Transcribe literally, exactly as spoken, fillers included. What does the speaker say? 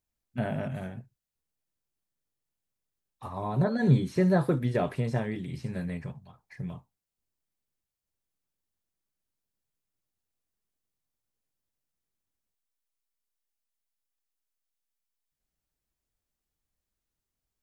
嗯嗯嗯。哦，那那你现在会比较偏向于理性的那种吗？是吗？